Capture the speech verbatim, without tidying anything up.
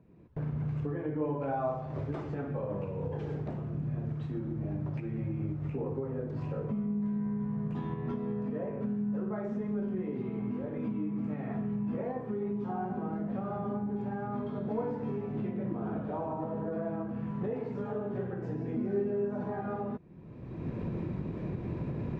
We're going to go about this tempo. One and two and three, four. Go ahead and start. Okay? Everybody sing with me. Ready? And every time I come to town, the boys keep kicking my dog around. Makes no difference if he is a hound.